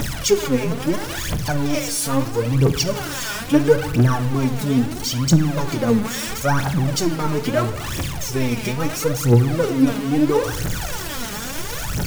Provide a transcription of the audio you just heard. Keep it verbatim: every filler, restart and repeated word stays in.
Trước Huế Hàn Quốc tăng nhẹ so với niên độ trước, lần lượt là mười nghìn chín trăm lẻ ba tỷ đồng và bốn trăm ba mươi tỷ đồng. Về kế hoạch phân phối lợi nhuận niên độ,